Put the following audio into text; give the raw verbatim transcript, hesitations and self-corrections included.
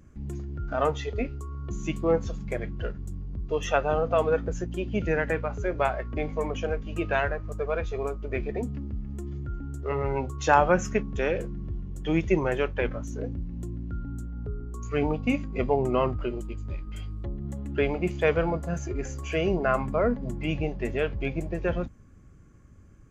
কারণ সেটি sequence of character. তো সাধারণত আমাদের কাছে কি কি ডেটা টাইপ আছে বা একটা ইনফরমেশনের কি কি ডেটা টাইপ হতে পারে সেগুলো একটু দেখে নিই। জাভাস্ক্রিপ্টে দুইটি মেজর টাইপ আছে, প্রিমিটিভ এবং নন প্রিমিটিভ টাইপ। প্রিমিটিভ টাইপের মধ্যে আছে string, number, big integer. Big integer হচ্ছে